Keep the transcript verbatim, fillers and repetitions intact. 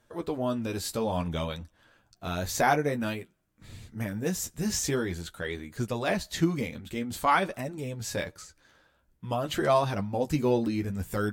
With the one that is still ongoing. Uh, Saturday night, man, this this series is crazy because the last two games, games five and game six, Montreal had a multi-goal lead in the third